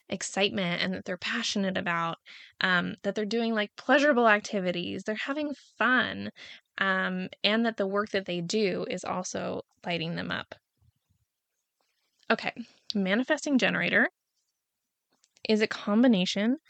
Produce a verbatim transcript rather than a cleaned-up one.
excitement and that they're passionate about, um, that they're doing like pleasurable activities, they're having fun, um, and that the work that they do is also lighting them up. Okay, manifesting generator is a combination